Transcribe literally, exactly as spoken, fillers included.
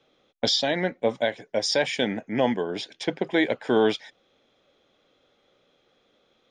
Assignment of accession numbers typically occurs